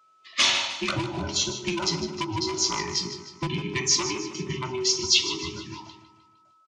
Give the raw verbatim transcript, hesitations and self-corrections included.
Il concorso è una setta di licenziati per i licenziamenti per l'amministrazione della